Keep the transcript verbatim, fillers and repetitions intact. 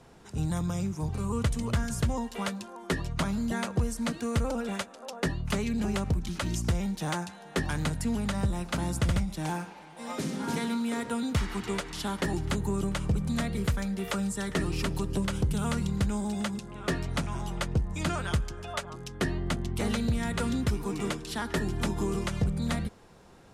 In a my room, roll two and smoke one. Find out where's Motorola. Girl, you know your booty is danger. And nothing when I like past danger. Telling me I don't do shako bugoro. Waiting I they find the for inside your shokoto. Girl, you know. You know now. Telling me I don't do shako bugoro. Waiting I